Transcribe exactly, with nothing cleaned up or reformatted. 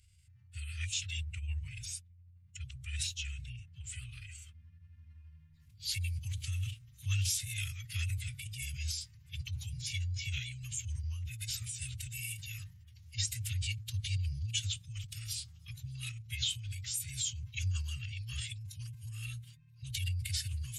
They're actually doorways to the best journey of your life. Sin importar cuál sea la carga que lleves, en tu conciencia hay una forma de deshacerte de ella. Este trayecto tiene muchas puertas. Acumular peso en exceso y una mala imagen corporal no tienen que ser una